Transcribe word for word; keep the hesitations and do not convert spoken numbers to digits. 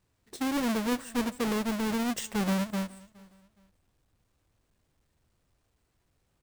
Kiel an der Hochschule für Lehrerbildung und Studium auf.